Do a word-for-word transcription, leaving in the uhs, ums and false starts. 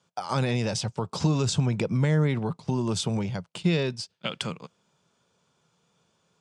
on any of that stuff. We're clueless when we get married. We're clueless when we have kids. Oh, totally.